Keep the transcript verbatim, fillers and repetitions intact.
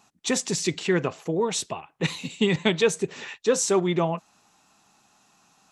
just to secure the four spot, you know, just, just so we don't